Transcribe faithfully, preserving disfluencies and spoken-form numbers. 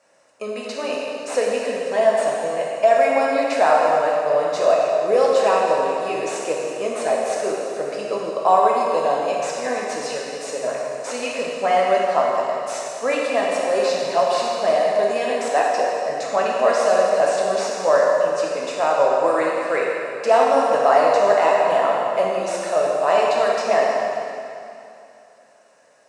in between, so you can plan something that everyone you're traveling with will enjoy. Real traveler reviews give the inside scoop from people who've already been on the experiences you're considering, so you can plan with confidence. Free cancellation helps you plan for the unexpected, and twenty-four seven customer support means you can travel worry-free. Download the Viator app now and use code Viator ten